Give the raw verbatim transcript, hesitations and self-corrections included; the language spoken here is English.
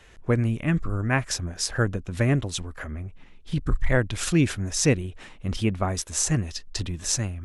When the Emperor Maximus heard that the Vandals were coming, he prepared to flee from the city, and he advised the Senate to do the same.